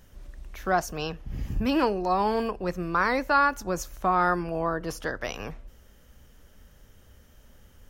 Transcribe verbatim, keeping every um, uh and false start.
Trust me, being alone with my thoughts was far more disturbing.